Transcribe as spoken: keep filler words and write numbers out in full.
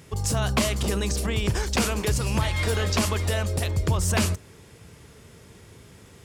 의 killing spree 처럼 계속 마이크를 잡을 땐 백 퍼센트